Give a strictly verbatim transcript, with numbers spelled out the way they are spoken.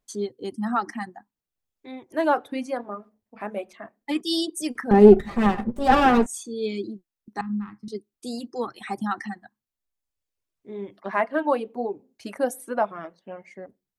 期，也挺好看的。嗯，那个推荐吗？我还没看。哎，第一季可以看，第二期一般吧，就是第一部还挺好看的。嗯，我还看过一部皮克斯的，好像是